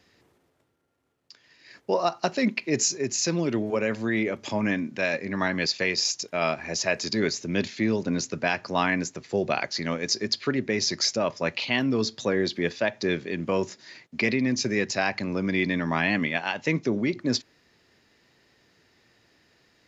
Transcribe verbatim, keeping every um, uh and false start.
Well, I think it's it's similar to what every opponent that Inter Miami has faced uh, has had to do. It's the midfield and it's the back line, it's the fullbacks. You know, it's it's pretty basic stuff. Like, can those players be effective in both getting into the attack and limiting Inter Miami? I think the weakness